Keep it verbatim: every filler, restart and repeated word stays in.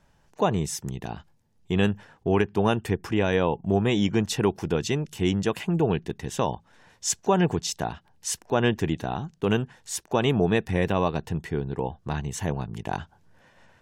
관이 있습니다. 이는 오랫동안 되풀이하여 몸에 익은 채로 굳어진 개인적 행동을 뜻해서 습관을 고치다, 습관을 들이다 또는 습관이 몸에 배다와 같은 표현으로 많이 사용합니다.